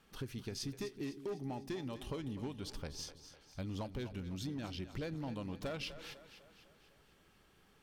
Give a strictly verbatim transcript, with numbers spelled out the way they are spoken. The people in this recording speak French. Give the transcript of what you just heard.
notre efficacité et augmenter notre niveau de stress. Elle nous empêche de nous immerger pleinement dans nos tâches